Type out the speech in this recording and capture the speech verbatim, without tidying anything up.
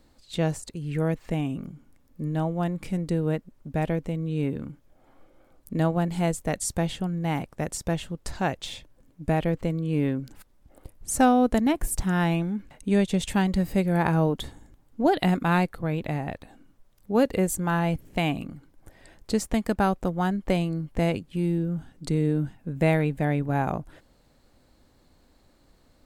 just your thing. No one can do it better than you. No one has that special knack, that special touch better than you. So the next time you're just trying to figure out, what am I great at? What is my thing? Just think about the one thing that you do very, very well.